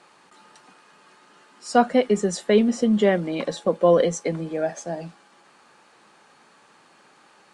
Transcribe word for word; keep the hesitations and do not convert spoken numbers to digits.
Soccer is as famous in Germany as football is in the U S A.